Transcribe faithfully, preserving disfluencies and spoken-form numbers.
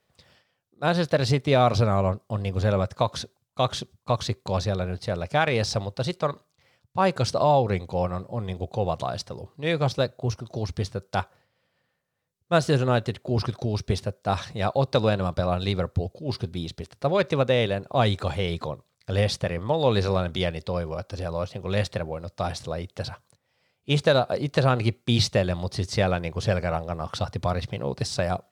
Manchester City ja Arsenal on, on niin kuin selvät kaksi, kaksi kaksikkoa siellä nyt siellä kärjessä, mutta sitten on paikasta aurinkoon on, on niin kuin kova taistelu. Newcastle kuusikymmentäkuusi pistettä, Manchester United kuusikymmentäkuusi pistettä ja ottelu enemmän pelaajan Liverpool kuusikymmentäviisi pistettä. Voittivat eilen aika heikon Leicesterin. Mulla oli sellainen pieni toivo, että siellä olisi niin kuin Leicester voinut taistella itsensä. Itsensä ainakin pisteelle, mutta sitten siellä niin kuin selkäranka naksahti parissa minuutissa ja